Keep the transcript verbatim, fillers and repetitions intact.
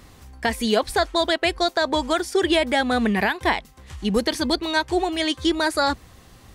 Kasiyop Satpol P P Kota Bogor Surya Dama menerangkan, ibu tersebut mengaku memiliki masalah